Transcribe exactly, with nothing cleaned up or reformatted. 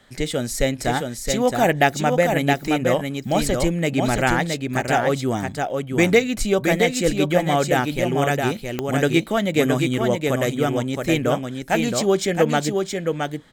Center chiwo kar dak maber ne nyithindo mosetimnegi marach kata ojwang'. Bende gitiyo kanyachiel gi joma odak e alworagi mondo gikony geng'o hinyruok koda jwang'o nyithindo ka gichiwo chenro mag